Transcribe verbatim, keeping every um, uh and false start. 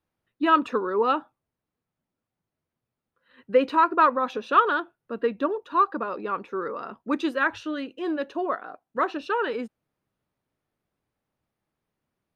Yom Teruah. They talk about Rosh Hashanah, but they don't talk about Yom Teruah, which is actually in the Torah. Rosh Hashanah is